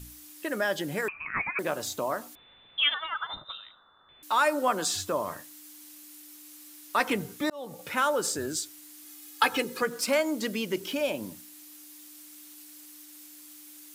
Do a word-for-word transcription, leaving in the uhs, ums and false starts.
You can imagine Harry got a star. I want a star. I can build palaces. I can pretend to be the king.